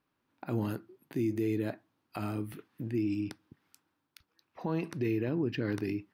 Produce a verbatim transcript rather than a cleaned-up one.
I want the data of the point data, which are the